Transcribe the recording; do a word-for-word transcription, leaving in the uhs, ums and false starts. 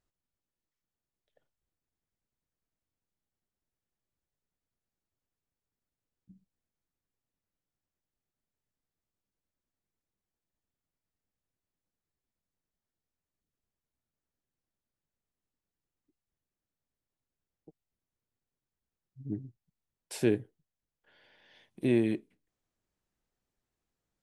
Mm. Sí. Y